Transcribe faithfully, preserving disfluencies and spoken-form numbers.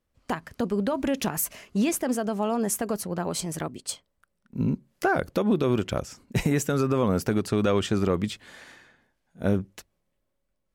Tak, to był dobry czas. Jestem zadowolony z tego, co udało się zrobić. Tak, to był dobry czas. Jestem zadowolony z tego, co udało się zrobić.